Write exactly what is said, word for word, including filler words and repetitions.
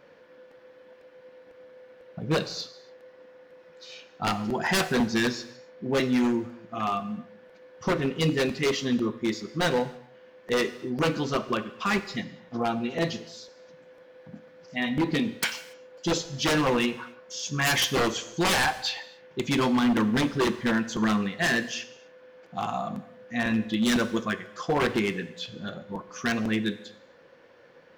like this. Uh, what happens is when you um, put an indentation into a piece of metal, it wrinkles up like a pie tin around the edges. And you can just generally smash those flat if you don't mind a wrinkly appearance around the edge, um, and you end up with like a corrugated uh, or crenellated